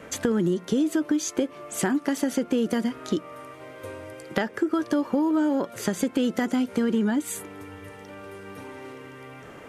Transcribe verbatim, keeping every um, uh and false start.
等に継続して参加させていただき、落語と法話をさせていただいております。